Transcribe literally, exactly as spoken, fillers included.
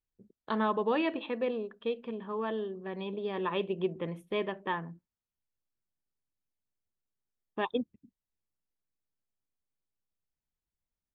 انا بابايا بيحب الكيك اللي هو الفانيليا العادي جدا الساده بتاعنا. فانت